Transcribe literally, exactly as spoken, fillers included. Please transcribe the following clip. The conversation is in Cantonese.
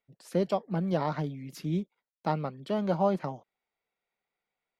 寫作文也係如此，但文章嘅開頭